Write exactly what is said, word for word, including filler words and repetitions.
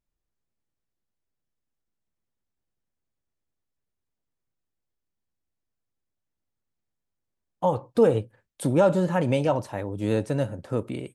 哦，对，主要就是它里面药材，我觉得真的很特别，